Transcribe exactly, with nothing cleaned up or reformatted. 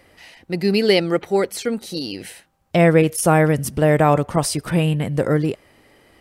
Megumi Lim reports from Kyiv. Air raid sirens blared out across Ukraine in the early